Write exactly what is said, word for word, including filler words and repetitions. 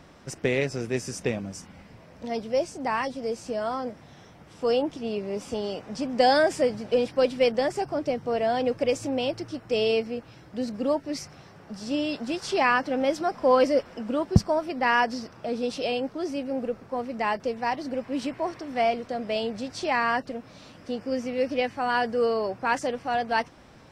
as peças, desses temas? A diversidade desse ano foi incrível, assim, de dança, a gente pôde ver dança contemporânea, o crescimento que teve, dos grupos de, de teatro, a mesma coisa, grupos convidados, a gente é inclusive um grupo convidado, teve vários grupos de Porto Velho também, de teatro, que inclusive eu queria falar do Pássaro Fora do Ar,